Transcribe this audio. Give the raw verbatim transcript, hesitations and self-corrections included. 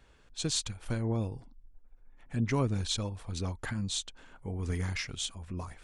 Sister, farewell. Enjoy thyself as thou canst over the ashes of life.